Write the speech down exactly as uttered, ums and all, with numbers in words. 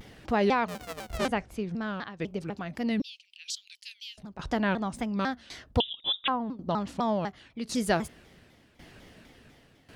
employeurs très activement avec le développement économique, la chambre de commerce, nos partenaires d'enseignement pour, dans le fond, l'utilisation